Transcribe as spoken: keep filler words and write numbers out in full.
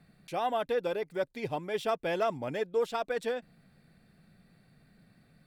શા માટે દરેક વ્યક્તિ હંમેશાં પહેલાં મને જ દોષ આપે છે?